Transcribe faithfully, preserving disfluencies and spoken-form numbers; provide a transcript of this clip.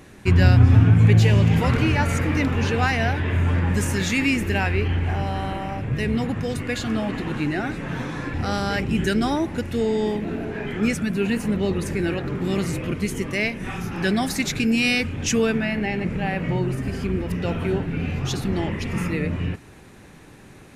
И да печелят квоти. Аз искам да им пожелая да са живи и здрави, да е много по-успешна новата година и дано, като ние сме длъжници на българския народ, говоря за спортистите, дано всички ние чуеме най-накрая български химн в Токио. Ще сме много щастливи.